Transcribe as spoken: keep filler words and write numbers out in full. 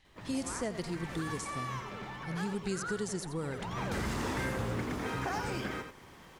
He had said that he would do this thing, and he would be as good as his word. Hey!